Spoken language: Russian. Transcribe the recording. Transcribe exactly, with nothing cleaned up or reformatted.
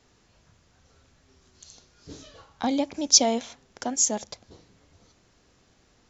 олег митяев концерт